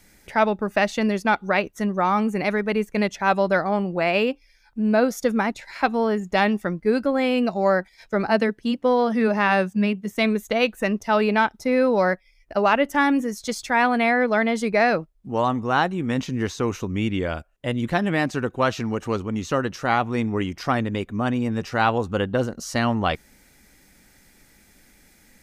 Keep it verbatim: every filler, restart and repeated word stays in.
travel profession. There's not rights and wrongs, and everybody's going to travel their own way. Most of my travel is done from Googling or from other people who have made the same mistakes and tell you not to, or a lot of times it's just trial and error, learn as you go. Well, I'm glad you mentioned your social media, and you kind of answered a question, which was when you started traveling, were you trying to make money in the travels? But it doesn't sound like